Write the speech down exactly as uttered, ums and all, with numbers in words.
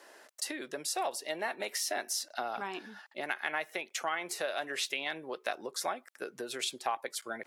too themselves. And that makes sense. Uh, right. And, and I think trying to understand what that looks like, th- those are some topics we're going to